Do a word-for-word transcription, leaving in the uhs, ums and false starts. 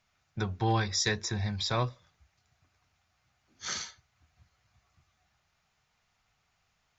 the boy said to himself.